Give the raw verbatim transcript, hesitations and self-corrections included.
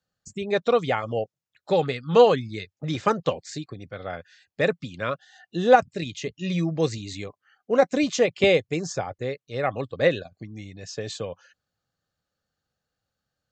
troviamo come moglie di Fantozzi, quindi per, per Pina, l'attrice Liu Bosisio. Un'attrice che, pensate, era molto bella, quindi nel senso